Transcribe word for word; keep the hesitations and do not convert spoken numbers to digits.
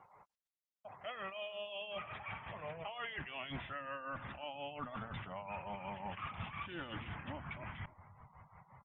Hello. Hello. How are you doing, sir? Oh, not a show. Cheers.